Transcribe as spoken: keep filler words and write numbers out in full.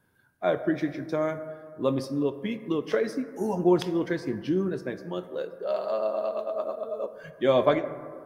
I appreciate your time. Love me some Lil Pete, Lil Tracy. Ooh, I'm going to see Lil Tracy in June. That's next month. Let's go. Yo, if I get...